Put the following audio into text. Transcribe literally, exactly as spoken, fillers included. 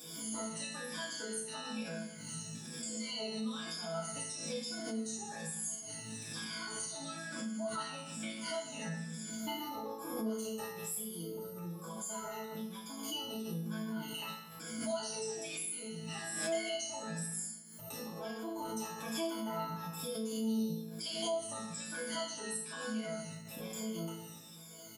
Different countries come here. Today, my job is to interview tourists. I have to learn why they come here. Washington, D C has many tourists. People from different countries come here.